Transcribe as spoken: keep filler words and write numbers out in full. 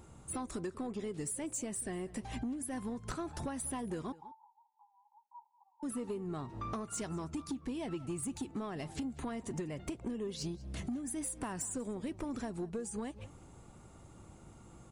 Centre de congrès de Saint-Hyacinthe, nous avons trente-trois salles de rencontre aux événements. Entièrement équipés avec des équipements à la fine pointe de la technologie, nos espaces sauront répondre à vos besoins